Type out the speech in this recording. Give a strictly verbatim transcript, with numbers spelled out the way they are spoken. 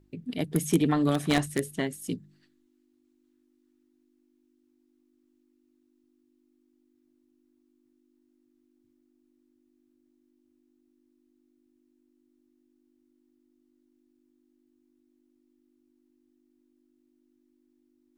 e, e questi rimangono fine a se stessi.